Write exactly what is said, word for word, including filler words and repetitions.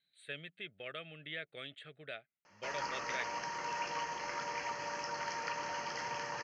ସେମିତି ବଡ଼ ମୁଣ୍ଡିଆ କଇଁଛଗୁଡ଼ା ବଡ଼ ବଦ୍ରାଗୀ।